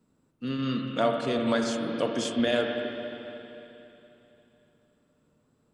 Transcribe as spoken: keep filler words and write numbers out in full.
Hm, ja, okay, du meinst, ob ich mehr